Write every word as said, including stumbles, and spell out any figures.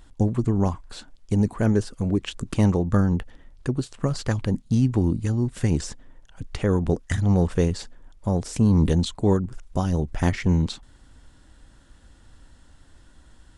Over the rocks, in the crevice on which the candle burned, there was thrust out an evil yellow face, a terrible animal face, all seamed and scored with vile passions.